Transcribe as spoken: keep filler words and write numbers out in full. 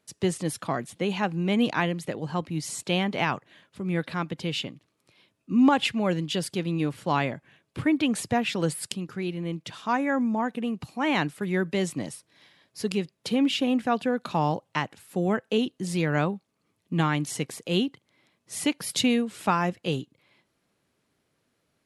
business cards. They have many items that will help you stand out from your competition. Much more than just giving you a flyer. Printing specialists can create an entire marketing plan for your business. So give Tim Shanefelter a call at four eight zero, nine six eight, six two five eight.